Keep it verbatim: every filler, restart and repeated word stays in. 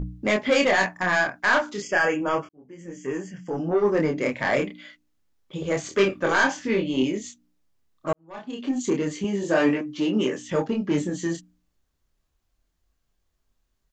Now, Peter, uh, after starting multiple businesses for more than a decade, he has spent the last few years on what he considers his zone of genius, helping businesses